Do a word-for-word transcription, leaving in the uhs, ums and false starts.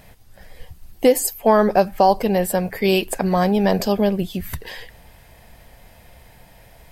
This form of volcanism creates a monumental relief